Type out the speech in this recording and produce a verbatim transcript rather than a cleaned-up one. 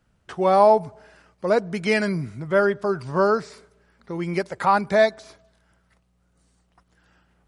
twelve. But let's begin in the very first verse so we can get the context.